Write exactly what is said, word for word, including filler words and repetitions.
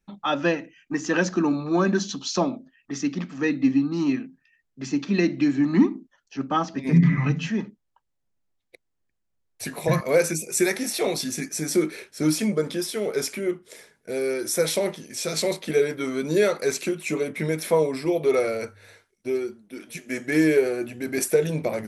avait ne serait-ce que le moindre soupçon de ce qu'il pouvait devenir, de ce qu'il est devenu, je pense peut-être qu'il l'aurait tué. Tu crois? Ouais, c'est la question aussi. C'est ce, c'est aussi une bonne question. Est-ce que, euh, sachant qu'il, sachant ce qu'il allait devenir, est-ce que tu aurais pu mettre fin au jour de la, de, de- du bébé, euh, du bébé Staline, par exemple?